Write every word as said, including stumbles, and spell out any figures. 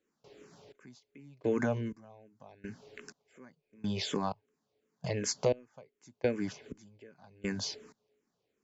crispy golden brown bun, fried mee sua, and stir-fried chicken with ginger onions.